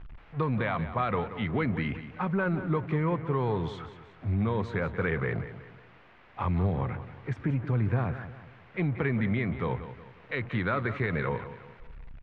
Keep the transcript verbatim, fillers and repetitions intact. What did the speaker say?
donde Amparo y Wendy hablan lo que otros no se atreven. Amor, espiritualidad, emprendimiento, equidad de género.